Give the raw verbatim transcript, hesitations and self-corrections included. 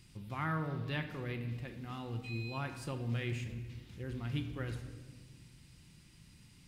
Viral decorating technology like sublimation. There's my heat press